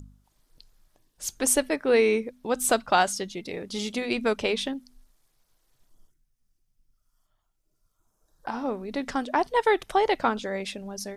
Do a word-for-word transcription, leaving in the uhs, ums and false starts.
Specifically, what subclass did you do? Did you do evocation? Oh, we did conjure. I've never played a conjuration wizard.